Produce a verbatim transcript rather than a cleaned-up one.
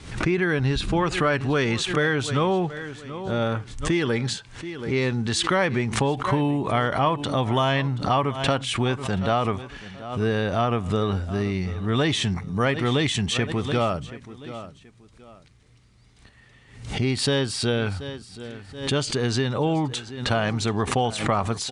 Peter, in his forthright way, spares no uh, feelings in describing folk who are out of line, out of touch with, and out of the out of the the relation, right relationship with God. He says, uh, just as in old times there were false prophets,